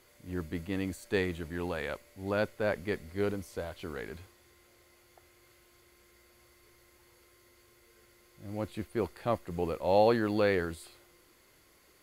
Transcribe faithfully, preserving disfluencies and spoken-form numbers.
your beginning stage of your layup. Let that get good and saturated. And once you feel comfortable that all your layers